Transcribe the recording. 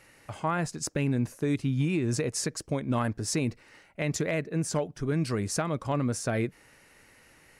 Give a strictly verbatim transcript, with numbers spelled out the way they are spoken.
the highest it's been in thirty years at six point nine percent. And to add insult to injury, some economists say